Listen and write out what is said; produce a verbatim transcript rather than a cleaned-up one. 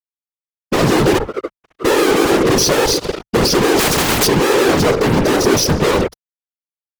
Procés, procedeix, procedeix,